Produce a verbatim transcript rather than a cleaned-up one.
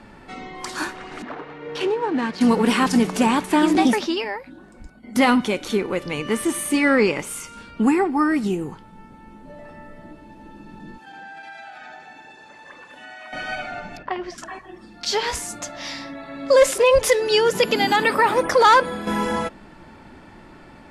Can you imagine what would happen if Dad found me? He's never here. Don't get cute with me. This is serious. Where were you? I was just listening to music in an underground club.